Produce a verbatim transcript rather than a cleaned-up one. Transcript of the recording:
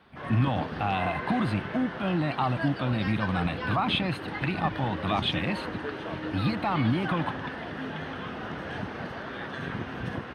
No, uh, kurzy úplne, ale úplne vyrovnané. dva šesť, tri a pol, dva šesť. Je tam niekoľko...